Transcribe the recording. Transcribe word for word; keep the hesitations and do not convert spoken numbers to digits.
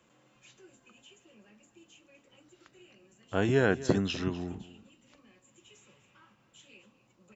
а я один живу